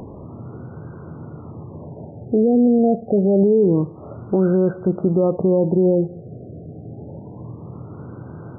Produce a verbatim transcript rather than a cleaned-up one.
Я немножко жалею уже, что тебя приобрел.